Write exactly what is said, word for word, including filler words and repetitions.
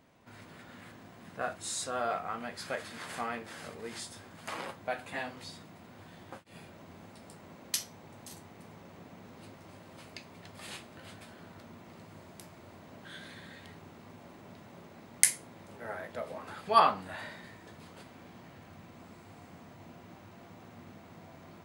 That's uh, I'm expecting to find at least bed cams. Right, got one. One.